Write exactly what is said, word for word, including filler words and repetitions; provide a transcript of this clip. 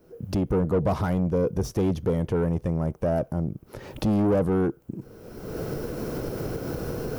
deeper and go behind the, the stage banter or anything like that. Um, do you ever